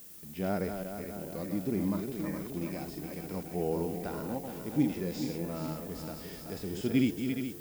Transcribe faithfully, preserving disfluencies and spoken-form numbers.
addirittura in macchina in alcuni casi perché è troppo lontano, e quindi ci deve essere, una, questa, deve essere questo diritto